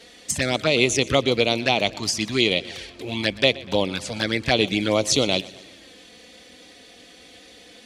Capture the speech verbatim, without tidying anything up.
Il sistema paese, proprio per andare a costituire un backbone fondamentale di innovazione